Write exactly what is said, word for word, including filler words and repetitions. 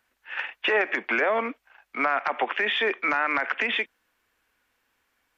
και επιπλέον να αποκτήσει, να ανακτήσει